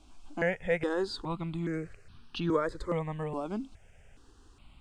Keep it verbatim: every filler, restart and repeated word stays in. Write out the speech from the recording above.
Alright, hey guys, welcome to G U I tutorial number eleven.